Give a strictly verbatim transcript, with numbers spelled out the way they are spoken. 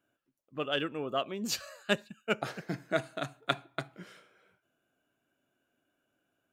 but I don't know what that means.